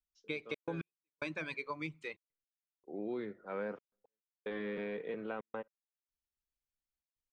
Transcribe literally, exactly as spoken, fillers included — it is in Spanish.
¿Qué, qué comiste? Cuéntame, ¿qué comiste? Uy, a ver, eh, en la mañana